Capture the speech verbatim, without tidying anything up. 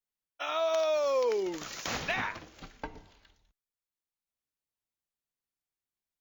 Oh, snap!